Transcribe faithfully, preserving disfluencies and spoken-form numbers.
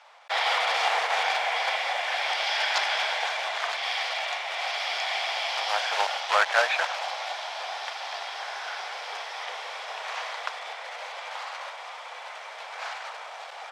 Nice little location.